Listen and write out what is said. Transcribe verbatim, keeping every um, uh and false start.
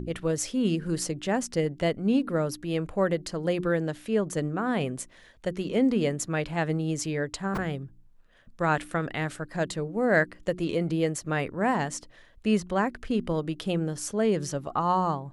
It was he who suggested that Negroes be imported to labor in the fields and mines, that the Indians might have an easier time. Brought from Africa to work, that the Indians might rest, these black people became the slaves of all.